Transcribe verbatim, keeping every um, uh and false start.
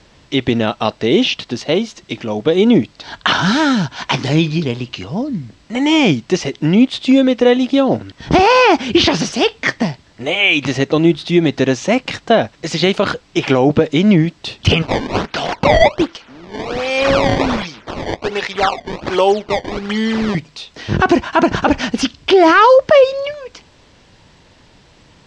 Ich bin ein Atheist, das heisst, ich glaube in nichts. Ah, eine neue Religion? Nein, nein, das hat nichts zu tun mit Religion. Hä, ist das eine Sekte? Nein, das hat auch nichts zu tun mit einer Sekte. Es ist einfach, ich glaube in nichts. Den bin ich ja und glaube in nichts. Aber, aber, aber, Sie glauben in nichts?